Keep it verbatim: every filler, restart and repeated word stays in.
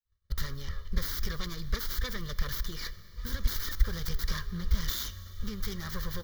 Bez skierowania i bez wskazań lekarskich. Zrobisz wszystko dla dziecka. My też. Więcej na w w w